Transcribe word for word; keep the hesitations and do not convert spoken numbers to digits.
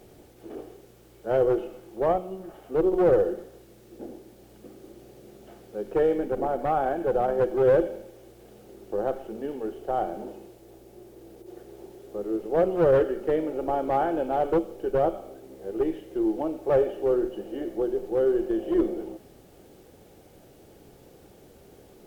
There was one little word that came into my mind that I had read, perhaps numerous times, but it was one word that came into my mind, and I looked it up, at least to one place where it is used. Where it is used.